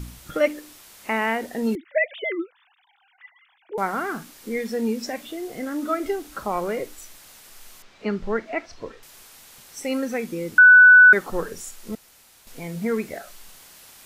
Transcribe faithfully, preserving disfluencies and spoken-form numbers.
Click Add a New Section. Voila! Here's a new section, and I'm going to call it Import Export. Same as I did their course. And here we go.